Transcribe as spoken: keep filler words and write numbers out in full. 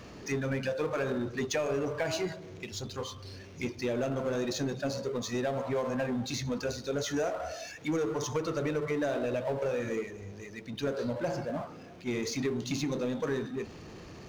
de nomenclator para el flechado de dos calles, que nosotros, este, hablando con la Dirección de Tránsito, consideramos que iba a ordenar muchísimo el tránsito de la ciudad. Y bueno, por supuesto también lo que es la, la, la compra de, de, de, de pintura termoplástica, ¿no? Que sirve muchísimo también por el,